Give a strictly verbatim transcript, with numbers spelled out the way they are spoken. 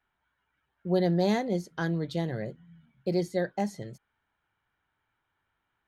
When a man is unregenerate, it is their essence.